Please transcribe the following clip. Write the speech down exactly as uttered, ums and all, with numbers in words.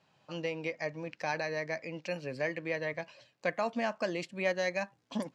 देंगे, admit card आ जाएगा, entrance result भी आ जाएगा, कट ऑफ में आपका लिस्ट भी आ जाएगा